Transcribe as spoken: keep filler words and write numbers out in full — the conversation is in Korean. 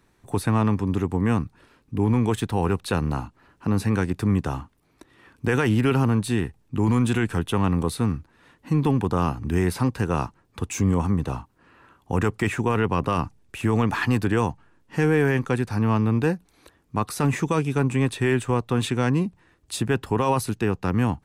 고생하는 분들을 보면 노는 것이 더 어렵지 않나 하는 생각이 듭니다. 내가 일을 하는지 노는지를 결정하는 것은 행동보다 뇌의 상태가 더 중요합니다. 어렵게 휴가를 받아 비용을 많이 들여 해외여행까지 다녀왔는데 막상 휴가 기간 중에 제일 좋았던 시간이 집에 돌아왔을 때였다며